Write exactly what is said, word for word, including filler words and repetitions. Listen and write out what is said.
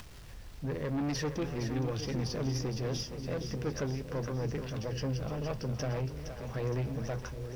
The administrative review was in its early stages, and typically problematic transactions are often tied to hiring a duck.